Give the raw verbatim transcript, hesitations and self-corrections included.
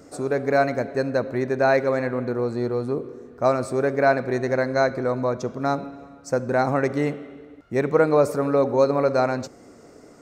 సూర్యగ్రహానికి అత్యంత ప్రీతిదాయకమైనటువంటి రోజు ఈరోజు. కావున సూర్యగ్రహాన్ని ప్రీతికరంగా కిలోంబావు చొప్పున సద్బ్రాహ్మణుడికి ఎరుపు రంగు వస్త్రంలో గోధుమల దానం